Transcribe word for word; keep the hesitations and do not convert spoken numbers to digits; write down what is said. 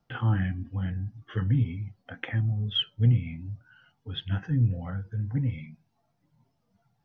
time when, for me, a camel's whinnying was nothing more than whinnying.